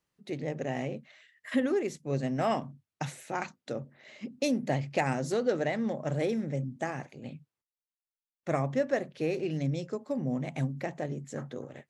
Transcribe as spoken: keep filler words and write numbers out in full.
tutti gli ebrei? Lui rispose no, affatto. In tal caso dovremmo reinventarli, proprio perché il nemico comune è un catalizzatore.